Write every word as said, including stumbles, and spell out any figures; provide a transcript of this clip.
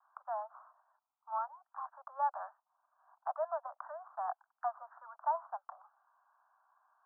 this, one after the other. I didn't look at Teresa as if she would say something.